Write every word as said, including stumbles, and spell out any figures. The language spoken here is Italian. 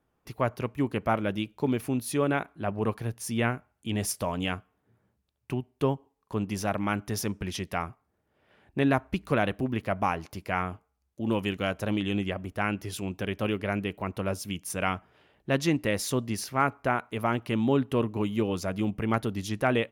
T quattro più che parla di come funziona la burocrazia in Estonia. Tutto con disarmante semplicità. Nella piccola Repubblica Baltica, uno virgola tre milioni di abitanti su un territorio grande quanto la Svizzera, la gente è soddisfatta e va anche molto orgogliosa di un primato digitale